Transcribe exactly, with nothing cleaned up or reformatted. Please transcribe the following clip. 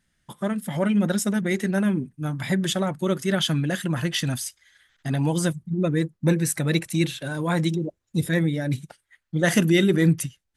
مؤخرا في حوار المدرسه ده بقيت ان انا ما بحبش العب كوره كتير عشان من الاخر ما احرجش نفسي. يعني مؤاخذه في الكلمه، بقيت بلبس كباري كتير، آه، واحد يجي يوقفني، فاهم يعني؟ من الاخر بيقل بقيمتي.